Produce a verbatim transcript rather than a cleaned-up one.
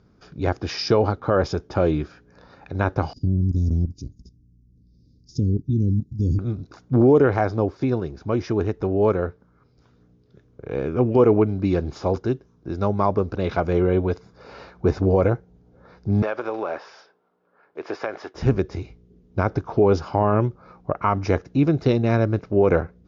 you have to show hakaras hatov and not to harm that object. So, you know, the water has no feelings. Moshe would hit the water. Uh, the water wouldn't be insulted. There's no malbim pnei chavere with, with water. Nevertheless, it's a sensitivity not to cause harm or object, even to inanimate water.